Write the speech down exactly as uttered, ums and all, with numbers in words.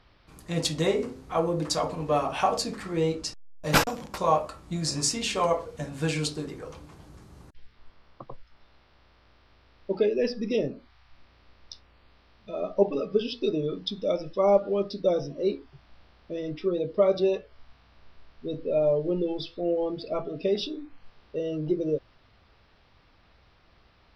And today I will be talking about how to create a simple clock using C Sharp and Visual Studio. Okay, let's begin. Uh, open up Visual Studio two thousand five or two thousand eight and create a project with uh, Windows Forms application and give it a